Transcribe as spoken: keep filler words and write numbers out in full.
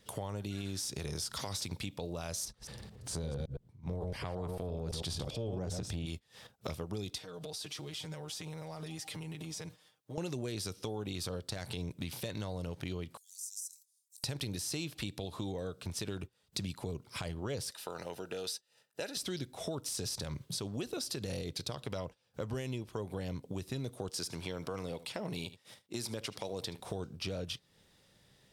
quantities. It is costing people less. It's a more powerful. It's just a whole recipe of a really terrible situation that we're seeing in a lot of these communities. And one of the ways authorities are attacking the fentanyl and opioid crisis, attempting to save people who are considered to be, quote, high risk for an overdose, that is through the court system. So with us today to talk about a brand new program within the court system here in Bernalillo County is Metropolitan Court Judge